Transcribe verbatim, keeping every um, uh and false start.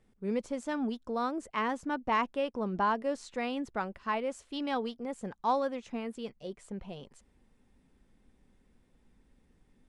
Rheumatism, weak lungs, asthma, backache, lumbago, strains, bronchitis, female weakness, and all other transient aches and pains.